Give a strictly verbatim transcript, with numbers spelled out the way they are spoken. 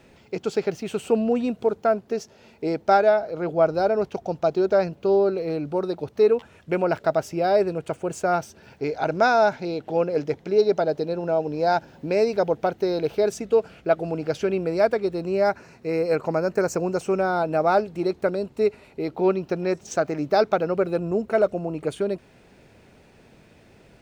Estos ejercicios son muy importantes eh, para resguardar a nuestros compatriotas en todo el, el borde costero. Vemos las capacidades de nuestras Fuerzas eh, Armadas eh, con el despliegue para tener una unidad médica por parte del Ejército, la comunicación inmediata que tenía eh, el comandante de la segunda zona naval directamente eh, con internet satelital para no perder nunca la comunicación.